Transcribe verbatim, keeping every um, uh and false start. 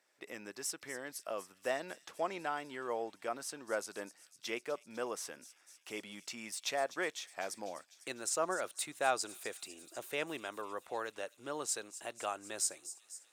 in the disappearance of then twenty-nine-year-old Gunnison resident Jacob Millison. K B U T's Chad Rich has more. In the summer of two thousand fifteen, a family member reported that Millison had gone missing.